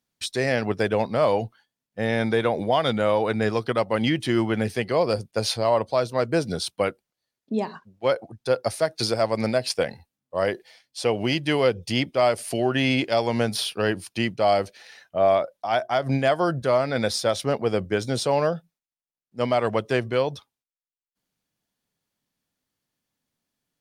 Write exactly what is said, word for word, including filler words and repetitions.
understand what they don't know and they don't want to know. And they look it up on YouTube and they think, oh, that, that's how it applies to my business. But yeah, what effect does it have on the next thing? Right. So we do a deep dive, forty elements, right? Deep dive. Uh, I, I've never done an assessment with a business owner, no matter what they've built.